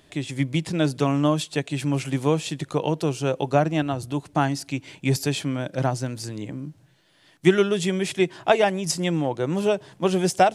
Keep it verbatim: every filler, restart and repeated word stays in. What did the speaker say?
jakieś wybitne zdolności, jakieś możliwości, tylko o to, że ogarnia nas Duch Pański i jesteśmy razem z Nim. Wielu ludzi myśli, a ja nic nie mogę. Może, może wystarczy